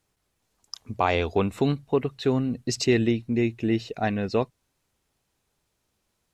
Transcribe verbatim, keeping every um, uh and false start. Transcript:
Bei Rundfunkproduktionen ist hier lediglich eine Sorgfältige